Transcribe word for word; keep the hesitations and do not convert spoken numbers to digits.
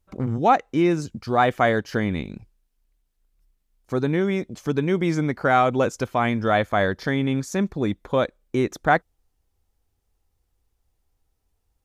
what is dry fire training? For the new for the newbies in the crowd, let's define dry fire training. Simply put, it's practice